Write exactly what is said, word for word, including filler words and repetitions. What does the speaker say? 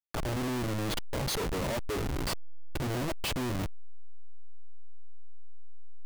culminating in these crossover offerings.